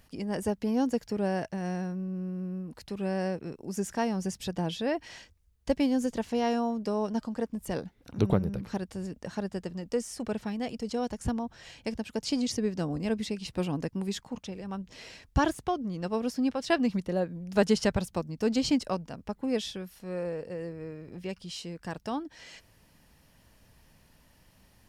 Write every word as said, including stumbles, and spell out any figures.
Za pieniądze, które, które uzyskają ze sprzedaży, te pieniądze trafiają do, na konkretny cel. Dokładnie tak. Charyty, charytatywny. To jest super fajne i to działa tak samo, jak na przykład siedzisz sobie w domu, nie robisz jakiś porządek, mówisz, kurczę, ja mam par spodni, no po prostu niepotrzebnych mi tyle, dwadzieścia par spodni, to dziesięć oddam. Pakujesz w, w jakiś karton,